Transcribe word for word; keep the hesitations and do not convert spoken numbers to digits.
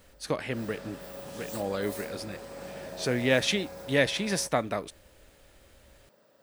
It's got him written written all over it, hasn't it? So yeah, she yeah she's a standout.